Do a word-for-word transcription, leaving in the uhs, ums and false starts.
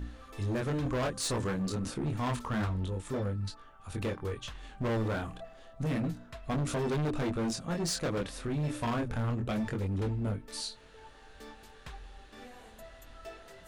Eleven bright sovereigns and three half-crowns or florins, I forget which, rolled out. Then, unfolding the papers, I discovered three five-pound Bank of England notes.